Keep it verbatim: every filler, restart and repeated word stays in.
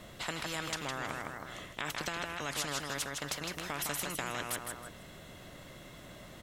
ten p.m. tomorrow. After that, election workers continue processing ballots.